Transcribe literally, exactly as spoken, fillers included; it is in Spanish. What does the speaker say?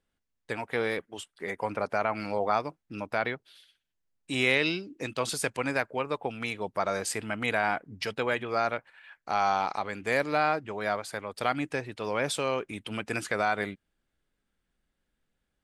tengo que bus- eh, contratar a un abogado, un notario, y él entonces se pone de acuerdo conmigo para decirme, mira, yo te voy a ayudar a, a venderla, yo voy a hacer los trámites y todo eso, y tú me tienes que dar el